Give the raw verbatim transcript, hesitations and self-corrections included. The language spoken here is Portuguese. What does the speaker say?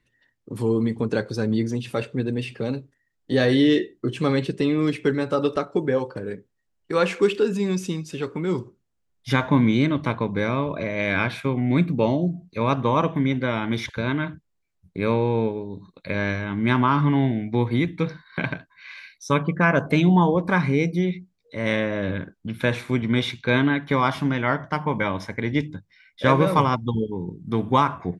Vou me encontrar com os amigos, a gente faz comida mexicana. E aí, ultimamente eu tenho experimentado o Taco Bell, cara. Eu acho gostosinho, assim. Você já comeu? Já comi no Taco Bell, é, acho muito bom. Eu adoro comida mexicana. Eu é, me amarro num burrito. Só que, cara, tem uma outra rede é, de fast food mexicana que eu acho melhor que o Taco Bell, você acredita? Já É ouviu mesmo? falar do, do Guaco?